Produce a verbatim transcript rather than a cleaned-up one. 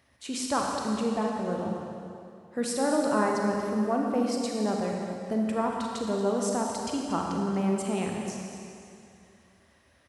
She stopped and drew back a little. Her startled eyes went from one face to another, then dropped to the low-stopped teapot in the man's hands.